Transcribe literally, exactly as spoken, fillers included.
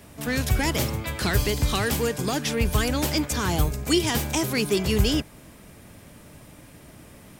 Approved credit. Carpet, hardwood, luxury vinyl, and tile. We have everything you need.